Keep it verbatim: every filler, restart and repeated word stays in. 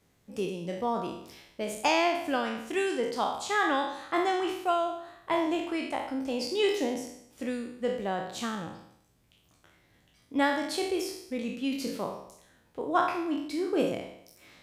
in the body. There's air flowing through the top channel, and then we throw a liquid that contains nutrients through the blood channel. Now the chip is really beautiful, but what can we do with it?